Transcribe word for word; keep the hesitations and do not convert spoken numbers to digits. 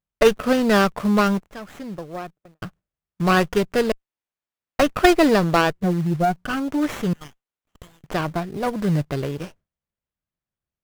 ꯑꯩꯈꯣꯏꯅ ꯈꯨꯃꯥꯡ ꯆꯥꯎꯁꯤꯟꯕ ꯋꯥꯠꯄꯅ ꯃꯥꯔꯀꯦꯠꯇ ꯑꯩꯈꯣꯏꯒ ꯂꯝꯕꯥ ꯇꯧꯔꯤꯕ ꯀꯥꯡꯕꯨꯁꯤꯡꯅ ꯆꯥꯕ ꯂꯧꯗꯨꯅꯇ ꯂꯩꯔꯦ꯫